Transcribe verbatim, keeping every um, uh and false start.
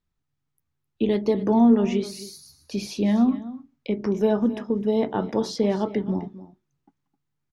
Il était bon logisticien et pouvait retrouver à bosser rapidement.